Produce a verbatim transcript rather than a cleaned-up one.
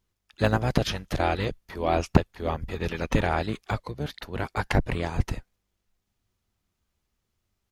La navata centrale, più alta e più ampia delle laterali, ha copertura a capriate.